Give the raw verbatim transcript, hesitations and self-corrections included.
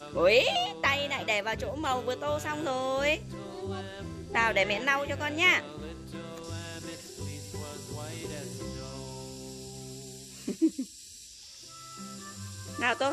Ôi, tay lại để vào chỗ màu vừa tô xong rồi. Nào để mẹ lau cho con nhá. Nào tô